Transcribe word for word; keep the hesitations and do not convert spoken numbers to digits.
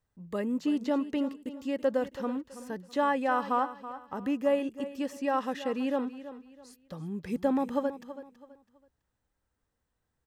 Bungee jumping इत्येतदर्थं सज्जायाः Abigail इत्यस्याः शरीरं स्तम्भितम् अभवत्।